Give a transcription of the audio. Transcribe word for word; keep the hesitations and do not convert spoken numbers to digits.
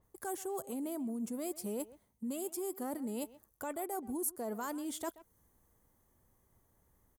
કશું એને મૂંઝવે છે ને જે ઘરને કડડભૂસ કરવાની શક્તિ